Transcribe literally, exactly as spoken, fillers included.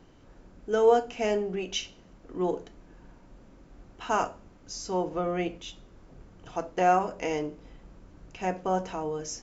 Lower Kent Ridge Road, Parc Sovereign Hotel and Keppel Towers